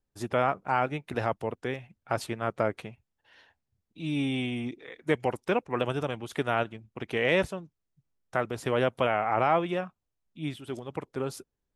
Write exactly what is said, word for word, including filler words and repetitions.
Necesitan a alguien que les aporte así en ataque. Y eh, de portero probablemente también busquen a alguien, porque Ederson tal vez se vaya para Arabia y su segundo portero es